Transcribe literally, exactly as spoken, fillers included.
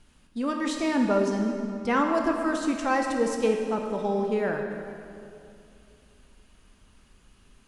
You understand, Bosun. Down with the first who tries to escape up the hole here.